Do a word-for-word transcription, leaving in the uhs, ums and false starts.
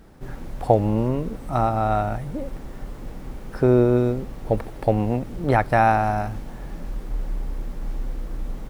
ผมคือผมผมอยากจะ